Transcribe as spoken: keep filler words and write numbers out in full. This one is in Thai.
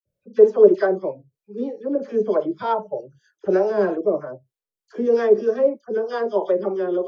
เป็นสวัสดิการของนี่นี่มันคือสวัสดิภาพของพนักงานหรือเปล่าครับคือยังไงคือให้พนักงานออกไปทำงานแล้ว